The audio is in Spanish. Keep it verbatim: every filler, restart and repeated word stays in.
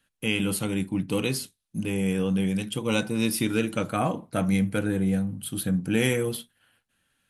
eh, los agricultores de donde viene el chocolate, es decir, del cacao, también perderían sus empleos.